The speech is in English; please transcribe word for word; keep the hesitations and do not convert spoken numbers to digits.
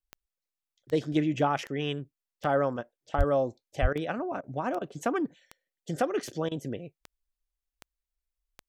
They can give you Josh Green, Tyrell Tyrell Terry. I don't know why. Why do I, can someone can someone explain to me